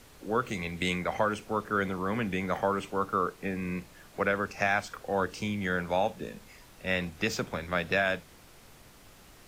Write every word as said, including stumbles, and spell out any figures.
working and being the hardest worker in the room and being the hardest worker in whatever task or team you're involved in. And discipline. My dad